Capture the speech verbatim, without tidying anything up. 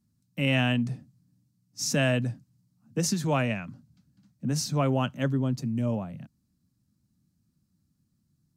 and said, this is who I am, and this is who I want everyone to know I am.